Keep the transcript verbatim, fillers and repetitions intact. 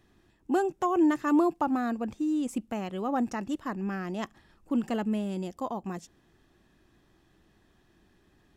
เบื้องต้นนะคะเมื่อประมาณวันที่สิบแปดหรือว่าวันจันทร์ที่ผ่านมาเนี่ยคุณกะละแมเนี่ยก็ออกมา